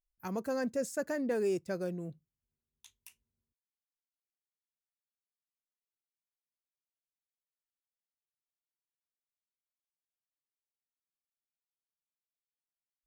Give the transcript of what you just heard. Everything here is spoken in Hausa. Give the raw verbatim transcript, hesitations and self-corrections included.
a makarantar sakandare ta Rano.